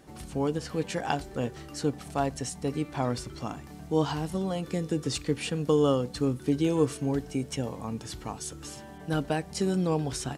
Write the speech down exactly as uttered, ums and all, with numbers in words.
for the switcher outlet so it provides a steady power supply. We'll have a link in the description below to a video with more detail on this process. Now back to the normal side.